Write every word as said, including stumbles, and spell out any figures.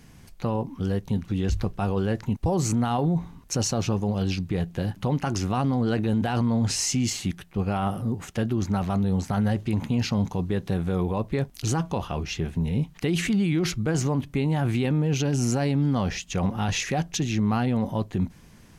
dwudziestoletni, dwudziestoparoletni poznał cesarzową Elżbietę, tą tak zwaną legendarną Sisi, która wtedy uznawano ją za najpiękniejszą kobietę w Europie, zakochał się w niej. W tej chwili już bez wątpienia wiemy, że z wzajemnością, a świadczyć mają o tym